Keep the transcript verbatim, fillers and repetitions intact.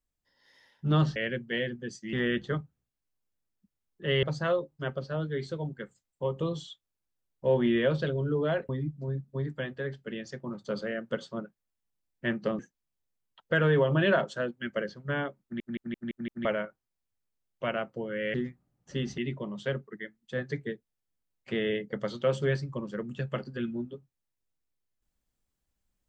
No sé, ver, ver, decidir. De hecho, eh, ha pasado, me ha pasado que he visto como que fotos o videos de algún lugar muy, muy, muy diferente a la experiencia cuando estás allá en persona. Entonces, pero de igual manera, o sea, me parece una, una- una- una- una- para, para poder, sí, sí, y conocer, porque hay mucha gente que, que, que pasa toda su vida sin conocer muchas partes del mundo